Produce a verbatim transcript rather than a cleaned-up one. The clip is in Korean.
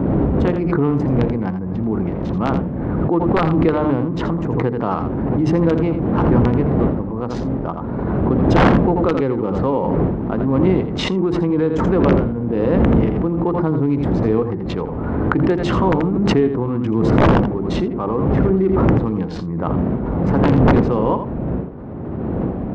갑자기 그런 생각이 났는지 모르겠지만 꽃과 함께라면 참 좋겠다, 이 생각이 막연하게 들었던 것 같습니다. 곧장 꽃가게로 가서 아주머니 친구 생일에 초대받았는데 예쁜 꽃 한 송이 주세요 했죠. 그때 처음 제 돈을 주고 샀던 꽃이 바로 튤립 한 송이였습니다. 사장님께서